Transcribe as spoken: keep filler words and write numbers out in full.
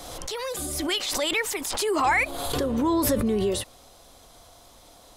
Can we switch later if it's too hard? The rules of New Year's